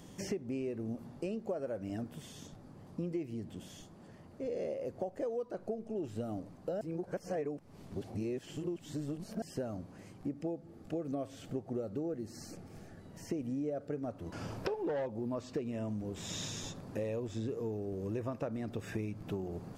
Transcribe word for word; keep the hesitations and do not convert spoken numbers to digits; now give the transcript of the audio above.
receberam enquadramentos indevidos. É, qualquer outra conclusão sairão os textos de ação e por, por nossos procuradores seria prematuro. Então, logo nós tenhamos é, os, o levantamento feito